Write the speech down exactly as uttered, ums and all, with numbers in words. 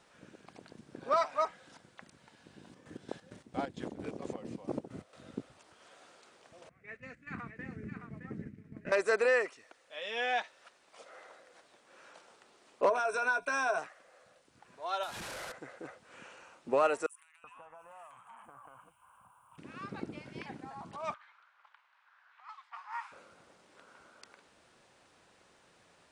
Bate, dentro fora fora. Quer descer, Rafael? E aí, Cedric? E aí? Olá, Zé Natan! Bora! Bora, seus cagalhão! Ah, vai ter mesmo! Cala a boca!